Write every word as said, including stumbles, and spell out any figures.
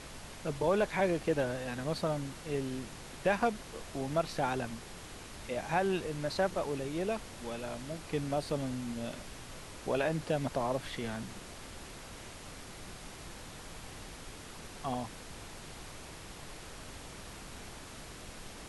طب بقول لك حاجة كده، يعني مثلا الدهب ومرسى علم، هل المسافة قليلة ولا ممكن مثلا، ولا انت ما تعرفش يعني؟ اه.